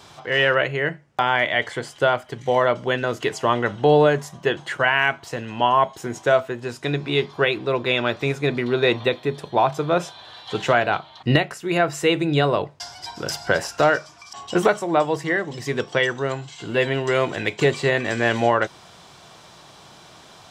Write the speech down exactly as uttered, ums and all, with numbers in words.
area right here. Buy extra stuff to board up windows, get stronger bullets, the traps and mops and stuff. It's just going to be a great little game. I think it's going to be really addictive to lots of us, so try it out. Next we have Saving Yellow. Let's press start. There's lots of levels here. We can see the playroom, the living room, and the kitchen, and then more to